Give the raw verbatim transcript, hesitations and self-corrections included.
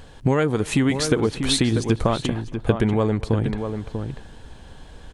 Moreover, the few weeks that were to precede his departure had been well employed.